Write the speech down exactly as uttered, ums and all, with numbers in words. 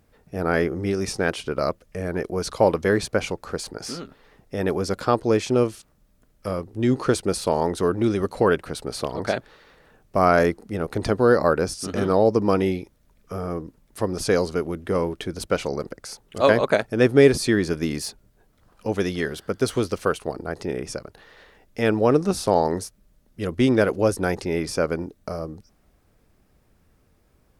And I immediately snatched it up, and it was called A Very Special Christmas. Mm. And it was a compilation of uh, new Christmas songs or newly recorded Christmas songs okay. by, you know, contemporary artists, mm-hmm. and all the money um, from the sales of it would go to the Special Olympics. Okay? Oh, okay. And they've made a series of these over the years, but this was the first one, nineteen eighty-seven. And one of the songs, you know, being that it was nineteen eighty-seven, um,